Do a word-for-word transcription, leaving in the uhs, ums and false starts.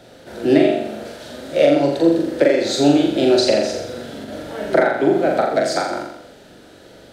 nem é tudo presume inocência. Praduga tak bersama.